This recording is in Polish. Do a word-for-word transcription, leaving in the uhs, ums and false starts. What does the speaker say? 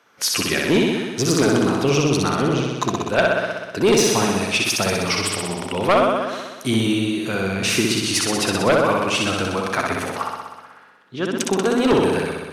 studiami, ze względu na to, że uznałem, że kurde, to nie jest fajne, jak się wstaje na szóstą na budowę i e, świeci ci słońce na łeb, albo ci na tym łeb kapie woda. Ja kurde nie lubię tego.